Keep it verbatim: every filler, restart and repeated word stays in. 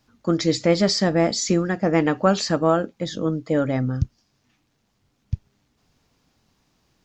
Consisteix a saber si una cadena qualsevol és un teorema.